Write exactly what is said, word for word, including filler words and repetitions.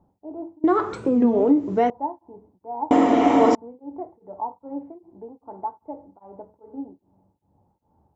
It is not known whether his death was related to the operations being conducted by the police.